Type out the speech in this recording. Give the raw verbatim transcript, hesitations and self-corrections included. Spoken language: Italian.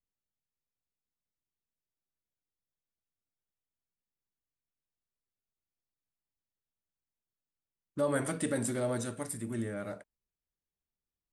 No, ma infatti penso che la maggior parte di quelli era,